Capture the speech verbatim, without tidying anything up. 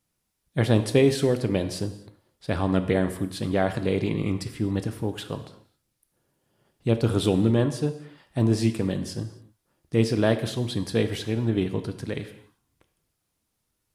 Er zijn twee soorten mensen, zei Hannah Bernvoets een jaar geleden in een interview met de Volkskrant. Je hebt de gezonde mensen en de zieke mensen. Deze lijken soms in twee verschillende werelden te leven.